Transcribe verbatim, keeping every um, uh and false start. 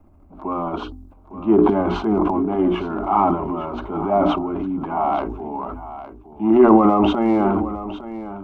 for us get that sinful nature out of us, because that's what he died for. You hear what I'm saying?